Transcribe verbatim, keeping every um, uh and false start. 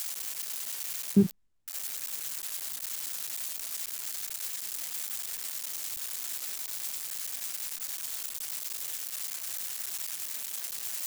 Mmh.